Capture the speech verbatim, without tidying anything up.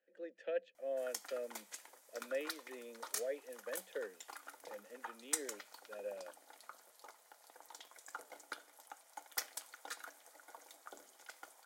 quickly touch on some amazing white inventors and engineers that uh